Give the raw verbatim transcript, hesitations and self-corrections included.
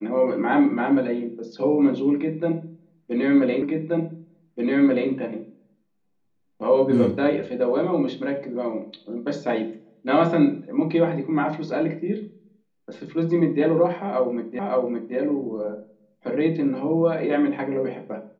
ان هو معاه معاه ملايين، بس هو مشغول جدا بانه يعمل ملايين جدا بانه يعمل ملايين تانية. فهو بيبقى في امم. داي في دوامه ومش مركز بقى، وما بيبقاش سعيد. انما مثلا ممكن واحد يكون معاه فلوس اقل كتير، بس الفلوس دي مدياله راحه، او مدياله او مدياله حريه ان هو يعمل حاجه اللي هو بيحبها.